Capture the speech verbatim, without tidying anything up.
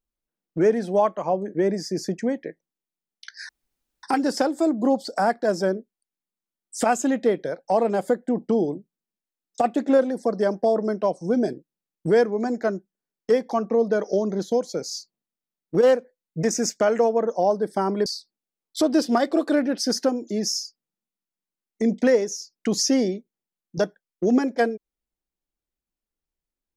where is what, how, where is he situated. And the self-help groups act as an facilitator or an effective tool, particularly for the empowerment of women, where women can take control their own resources, where this is spelled over all the families. So this microcredit system is in place to see that women can